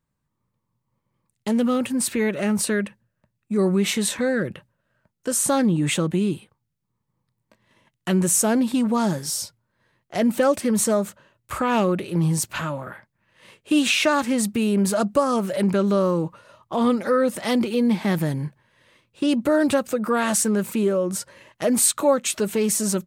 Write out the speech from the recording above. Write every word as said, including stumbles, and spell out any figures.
And the mountain spirit answered, "Your wish is heard. The sun you shall be." And the sun he was, and felt himself proud in his power. He shot his beams above and below, on earth and in heaven. He burnt up the grass in the fields, and scorched the faces of